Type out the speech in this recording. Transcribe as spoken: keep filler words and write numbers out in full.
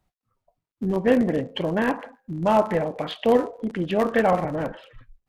Novembre tronat, mal per al pastor i pitjor per al ramat.